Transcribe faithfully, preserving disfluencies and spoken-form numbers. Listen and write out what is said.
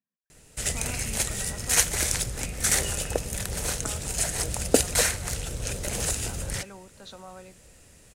elu uutes omavalitsustes.